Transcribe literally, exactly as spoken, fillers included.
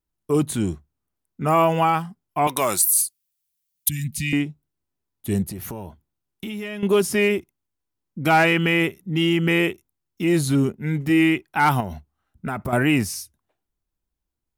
otu n'ọnwa Ọgọst twenty twenty-four. Ihe ngosi ga-eme n'ime izu ndị ahụ na Paris